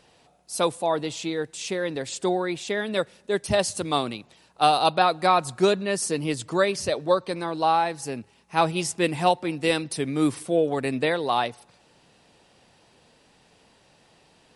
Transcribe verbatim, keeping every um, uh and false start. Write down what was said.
so far this year, sharing their story, sharing their, their testimony uh, about God's goodness and His grace at work in their lives and how He's been helping them to move forward in their life.